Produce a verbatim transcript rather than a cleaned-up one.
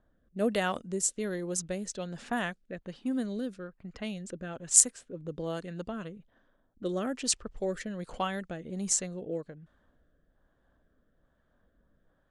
No doubt this theory was based on the fact that the human liver contains about a sixth of the blood in the body, the largest proportion required by any single organ.